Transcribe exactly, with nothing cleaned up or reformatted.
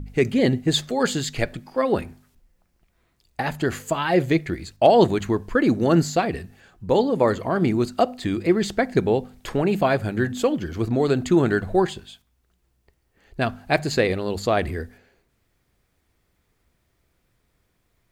Again, his forces kept growing. After five victories, all of which were pretty one-sided, Bolivar's army was up to a respectable twenty-five hundred soldiers with more than two hundred horses. Now, I have to say, in a little side here,